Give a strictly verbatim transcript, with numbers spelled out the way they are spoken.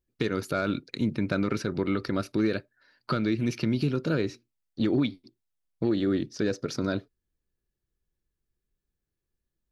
pero estaba l- intentando reservar lo que más pudiera. Cuando dicen es que Miguel otra vez, y yo, uy, uy, uy, eso ya es personal.